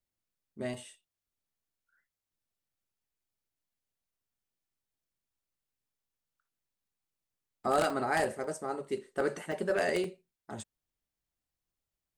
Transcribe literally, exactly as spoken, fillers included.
ماشي. اه لا، ما انا عارف، انا بسمع عنه كتير. طب انت احنا كده بقى ايه؟